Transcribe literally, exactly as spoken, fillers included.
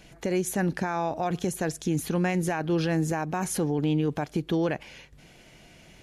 Karakterisan kao orkestarski instrument zadužen za basovu liniju partiture.